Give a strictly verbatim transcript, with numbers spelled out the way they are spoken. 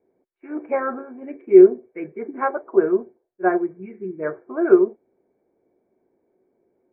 Two caribous in a queue. They didn't have a clue that I was using their flue